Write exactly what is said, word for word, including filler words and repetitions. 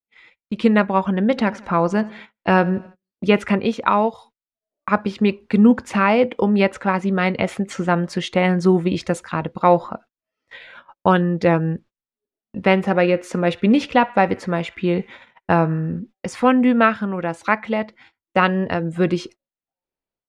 Die Kinder brauchen 'ne Mittagspause. Ähm, jetzt kann ich auch habe ich mir genug Zeit, um jetzt quasi mein Essen zusammenzustellen, so wie ich das grade brauche. Und, ähm, wenn's aber jetzt zum Beispiel nicht klappt, weil wir zum Beispiel, ähm, das Fondue machen oder das Raclette, dann, ähm, würde ich